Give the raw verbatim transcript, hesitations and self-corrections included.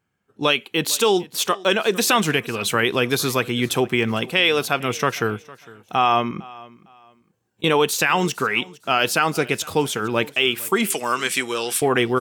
Like, it's still... Stru- I know, this sounds ridiculous, right? Like, this is like a utopian, like, hey, let's have no structure. Um... You know, it sounds great. Uh, it sounds like it's closer, like a free form, if you will, four-day work